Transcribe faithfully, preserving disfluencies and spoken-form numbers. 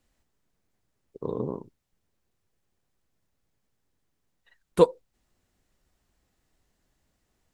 तो, तो